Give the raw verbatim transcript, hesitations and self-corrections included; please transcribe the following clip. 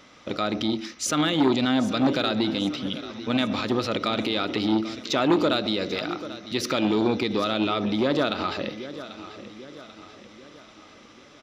सरकार की समय योजनाएं बंद करा दी गई थीं, उन्हें भाजपा सरकार के आते ही चालू करा दिया गया, जिसका लोगों के द्वारा लाभ लिया जा रहा है।